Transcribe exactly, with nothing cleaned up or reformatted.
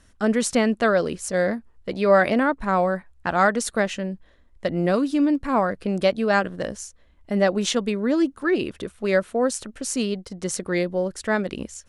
Understand thoroughly, sir, that you are in our power, at our discretion, that no human power can get you out of this, and that we shall be really grieved if we are forced to proceed to disagreeable extremities.